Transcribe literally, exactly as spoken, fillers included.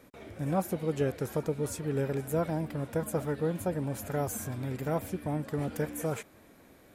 Nel nostro progetto è stato possibile realizzare anche una terza frequenza che mostrasse nel grafico anche una terza